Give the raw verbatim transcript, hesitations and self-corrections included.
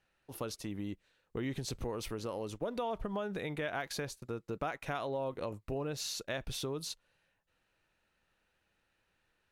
Fuzz T V, where you can support us for as little as one dollar per month and get access to the, the back catalogue of bonus episodes.